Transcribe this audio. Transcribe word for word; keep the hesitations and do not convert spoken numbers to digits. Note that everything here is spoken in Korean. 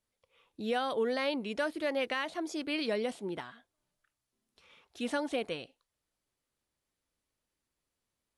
이어 온라인 리더 수련회가 삼십 일 열렸습니다. 기성세대